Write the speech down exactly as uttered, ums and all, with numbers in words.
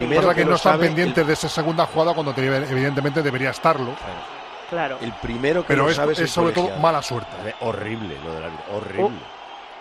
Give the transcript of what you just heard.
Primero que, que no están pendientes el... de esa segunda jugada cuando te, evidentemente debería estarlo. Claro. El primero que Pero lo es, sabe es, es sobre todo mala suerte. Horrible lo del árbitro, horrible. Uh.